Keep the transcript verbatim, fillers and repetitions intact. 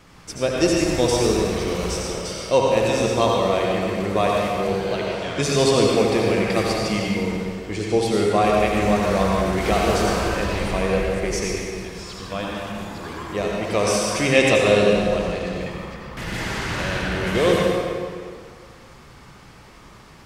But this is more skilled in insurance. Oh, and this is the part where I can revive people. Like, this is also important when it comes to T V mode, which is supposed to revive anyone around you, regardless of the enemy fighter that you're facing. Yes, revive. Yeah, because three heads are better than one head. And here we go.